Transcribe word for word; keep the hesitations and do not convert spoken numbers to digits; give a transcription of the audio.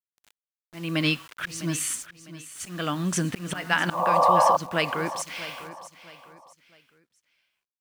many, many Christmas, Christmas sing-alongs and things like that, and I'm going to all sorts of play groups.